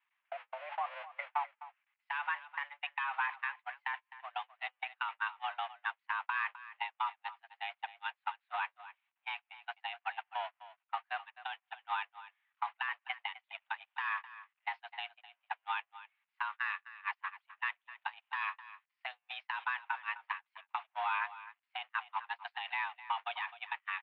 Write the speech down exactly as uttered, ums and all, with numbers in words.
ชาวบ้านอีกท่านได้กล่าวว่าทางบริษัทผู้ลงทุนได้เข้ามาอบรมนำชาวบ้านและมอบเงินสดจำนวนสองส่วนแยกเป็นเกษตรผลโภคของเครื่องมือต้นจำนวนหกล้านเจ็ดแสนสิบต่อเฮกตาร์และเกษตรจำนวนเท่าห้าอาสาสิบล้านกิโลต่อเฮกตาร์ซึ่งมีชาวบ้านประมาณสามสิบครอบครัวเส้นทำของเกษตรแล้วพอประหยัดมีปัญหา